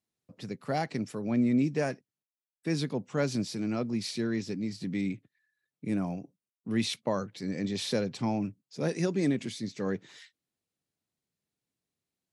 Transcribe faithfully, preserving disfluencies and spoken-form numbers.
to the Kraken for when you need that physical presence in an ugly series that needs to be, you know, re-sparked and, and just set a tone. So that, he'll be an interesting story.